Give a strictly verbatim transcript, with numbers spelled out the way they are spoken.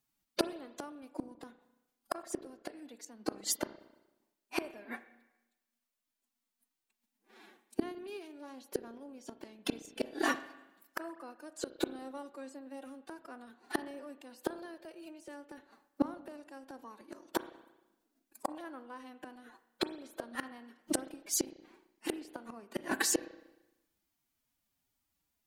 Toinen tammikuuta kaksituhattayhdeksäntoista. Heather. Näin miehen lähestyvän lumisateen keskellä. Kaukaa katsottuna ja valkoisen verhon takana hän ei oikeastaan näytä ihmiseltä, vaan pelkältä varjolta. Kun hän on lähempänä, tunnistan hänen Dougiksi, riistanhoitajaksi.